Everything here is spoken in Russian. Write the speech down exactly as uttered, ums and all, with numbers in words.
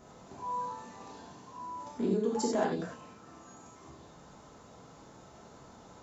ютуб титаник